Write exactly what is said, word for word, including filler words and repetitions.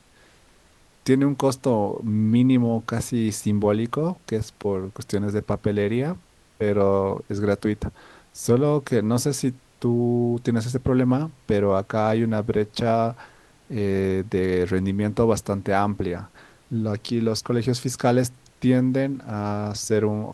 Tiene un costo mínimo casi simbólico, que es por cuestiones de papelería, pero es gratuita. Solo que no sé si tú tienes ese problema, pero acá hay una brecha eh, de rendimiento bastante amplia. Lo- Aquí los colegios fiscales tienden a ser un,